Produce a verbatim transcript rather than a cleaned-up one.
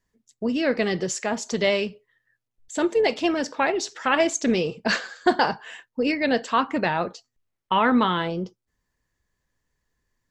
we are going to discuss today something that came as quite a surprise to me. We are going to talk about our mind